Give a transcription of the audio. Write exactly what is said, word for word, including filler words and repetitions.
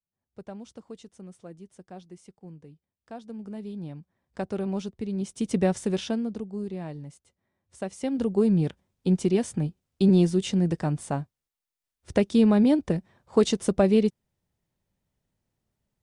Потому что хочется насладиться каждой секундой, каждым мгновением, которое может перенести тебя в совершенно другую реальность, в совсем другой мир, интересный и не изученный до конца. В такие моменты хочется поверить